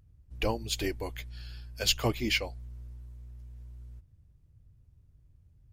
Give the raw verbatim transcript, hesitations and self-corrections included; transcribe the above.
Domesday Book as Coggeshall.